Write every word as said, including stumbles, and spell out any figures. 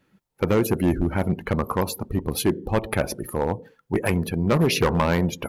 For those of you who haven't come across the People Soup podcast before, we aim to nourish your mind to